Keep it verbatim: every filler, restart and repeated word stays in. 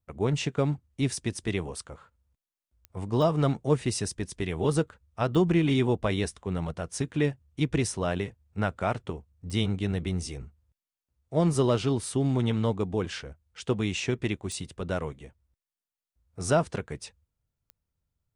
гонщиком и в спецперевозках. В главном офисе спецперевозок одобрили его поездку на мотоцикле и прислали на карту деньги на бензин. Он заложил сумму немного больше, чтобы еще перекусить по дороге. Завтракать